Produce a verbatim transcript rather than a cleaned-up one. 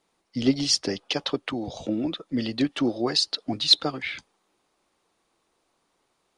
Il existait quatre tours rondes mais les deux tours ouest ont disparu.